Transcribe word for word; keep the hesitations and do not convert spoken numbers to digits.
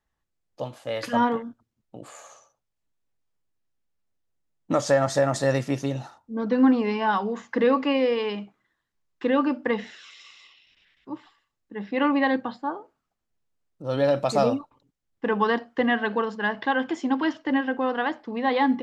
Entonces, tampoco, Claro, uf, no sé, no sé, no sé, difícil. no tengo ni idea. Uf, creo que creo que pref uf, prefiero olvidar el pasado Olvidar el que vivo, pasado. pero poder tener recuerdos otra vez. Claro, es que si no puedes tener recuerdos otra vez, tu vida ya